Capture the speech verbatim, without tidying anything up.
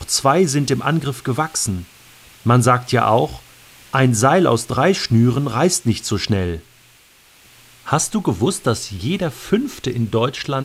zwei sind dem Angriff gewachsen. Man sagt ja auch, ein Seil aus drei Schnüren reißt nicht so schnell. Hast du gewusst, dass jeder Fünfte in Deutschland